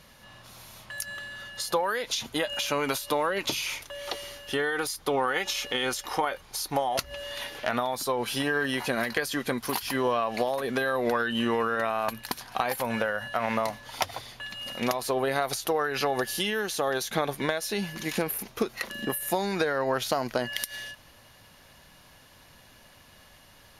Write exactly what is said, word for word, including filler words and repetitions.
Storage, yeah, showing the storage. Here the storage is quite small, and also here you can, I guess you can put your uh, wallet there or your um, iPhone there, I don't know. And also we have storage over here. Sorry, it's kind of messy. You can f put your phone there or something.